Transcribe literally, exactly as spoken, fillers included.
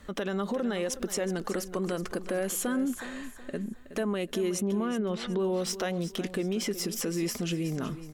Наталя Нагорна, я спеціальна кореспондентка Т С Н. Теми, які я знімаю, ну, особливо останні кілька місяців, це, звісно ж, війна.